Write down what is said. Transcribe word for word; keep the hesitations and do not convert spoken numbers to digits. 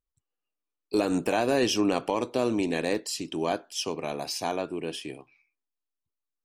L'entrada és una porta al minaret situat sobre la sala d'oració.